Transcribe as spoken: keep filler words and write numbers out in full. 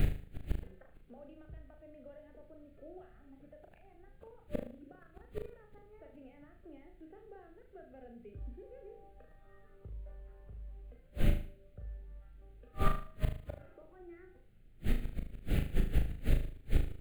Mau dimakan pakai mie goreng ataupun mie kuah masih tetap enak kok. Sedih banget sih rasanya. Saking enaknya, susah banget buat berhenti.